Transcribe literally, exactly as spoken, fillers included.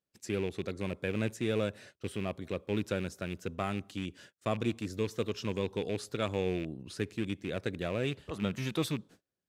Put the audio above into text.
cieľov sú tzv. Pevné ciele, čo sú napríklad policajné stanice, banky, fabriky s dostatočnou veľkou ostrahou, security a tak ďalej. Rozumiem, čiže to sú